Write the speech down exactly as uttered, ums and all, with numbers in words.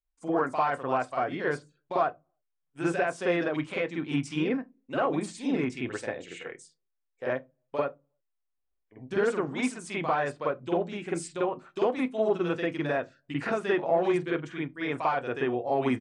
four and five for the last five years. But does that say that we can't do eighteen? No, we've seen eighteen percent interest rates. Okay, but there's a recency bias. But don't be don't don't be fooled into thinking that because they've always been between three and five that they will always